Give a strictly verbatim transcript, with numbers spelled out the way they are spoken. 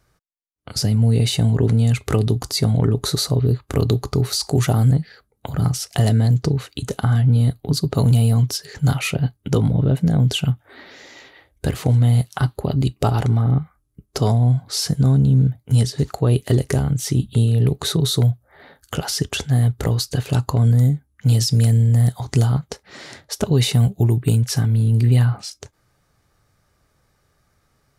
Zajmuje się również produkcją luksusowych produktów skórzanych oraz elementów idealnie uzupełniających nasze domowe wnętrza. Perfumy Acqua di Parma to synonim niezwykłej elegancji i luksusu. Klasyczne, proste flakony, niezmienne od lat, stały się ulubieńcami gwiazd.